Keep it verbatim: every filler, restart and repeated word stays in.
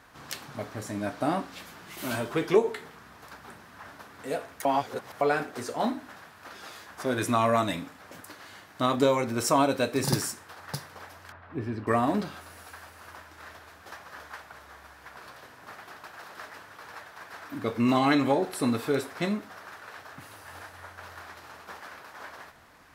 by pressing that down. I'm going to have a quick look. Yep, our lamp is on, so it is now running. Now I've already decided that this is this is ground. I've got nine volts on the first pin.